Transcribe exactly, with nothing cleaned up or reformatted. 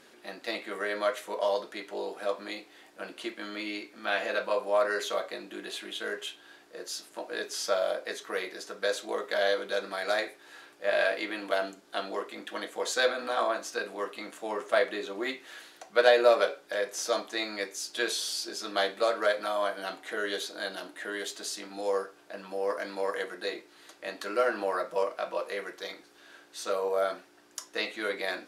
And thank you very much for all the people who helped me and keeping me my head above water so I can do this research. It's it's uh, it's great. It's the best work I ever done in my life. Uh, even when I'm, I'm working twenty-four seven now instead of working four or five days a week. But I love it. It's something, it's just, it's in my blood right now, and I'm curious, and I'm curious to see more and more and more every day, and to learn more about, about everything. So um, thank you again.